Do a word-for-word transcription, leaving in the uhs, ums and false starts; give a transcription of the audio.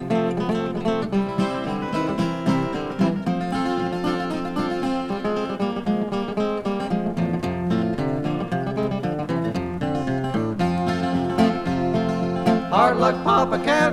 Hard luck, Papa can't